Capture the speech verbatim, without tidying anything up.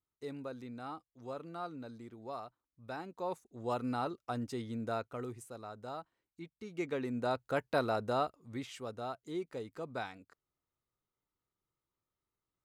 ಎಂಬಲ್ಲಿನ Vernal ನಲ್ಲಿರುವ bank of Vernal ಅಂಚೆಯಿಂದ ಕಳುಹಿಸಲಾದ ಇಟ್ಟಿಗೆಗಳಿಂದ ಕಟ್ಟಲಾದ ವಿಶ್ವದ ಏಕೈಕ ಬ್ಯಾಂಕ್.